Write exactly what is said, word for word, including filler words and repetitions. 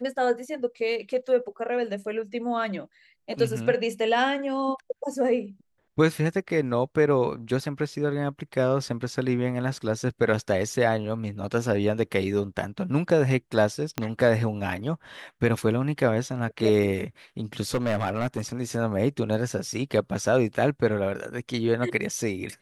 me estabas diciendo que, que tu época rebelde fue el último año, entonces Ujú. perdiste el año, ¿qué pasó ahí? Pues fíjate que no, pero yo siempre he sido alguien aplicado, siempre salí bien en las clases, pero hasta ese año mis notas habían decaído un tanto. Nunca dejé clases, nunca dejé un año, pero fue la única vez en la que incluso me llamaron la atención diciéndome, hey, tú no eres así, ¿qué ha pasado y tal? Pero la verdad es que yo ya no quería seguir.